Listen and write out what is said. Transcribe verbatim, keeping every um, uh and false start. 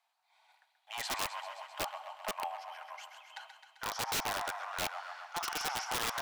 Niin sanovat, mutta nousu ja nostetta. Jos on